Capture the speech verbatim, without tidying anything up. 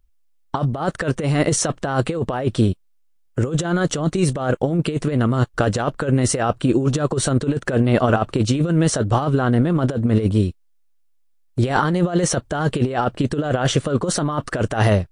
अब बात करते हैं इस सप्ताह के उपाय की। रोजाना चौंतीस बार ओम केतवे नमः का जाप करने से आपकी ऊर्जा को संतुलित करने और आपके जीवन में सद्भाव लाने में मदद मिलेगी। यह आने वाले सप्ताह के लिए आपकी तुला राशिफल को समाप्त करता है।